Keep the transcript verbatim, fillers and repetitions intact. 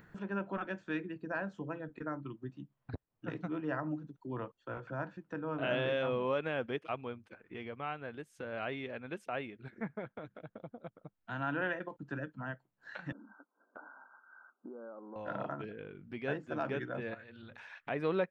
فكده الكوره جت في رجلي كده، عيل صغير كده عند ركبتي، لقيته بيقول لي يا عم هات الكوره. ف- فعارف انت اللي هو انا بقيت أه عمه. وانا بقيت عمو امتى يا جماعه؟ انا لسه عيل، انا لسه عيل. انا لولا لعيبه كنت لعبت معاكم. يا الله، ب- آه، بجد عايز العب يا بجد جدعان معاكم. ال- عايز اقول لك